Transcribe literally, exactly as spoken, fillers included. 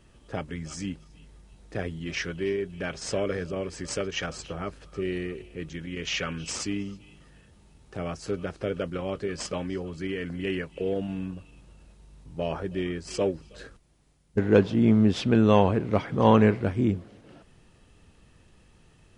تبریزی تهیه شده در سال هزار و سیصد و شصت و هفت هجری شمسی توسط دفتر تبلیغات اسلامی حوزه علمیه قم، واحد صوت. الرجیم. بسم الله الرحمن الرحیم.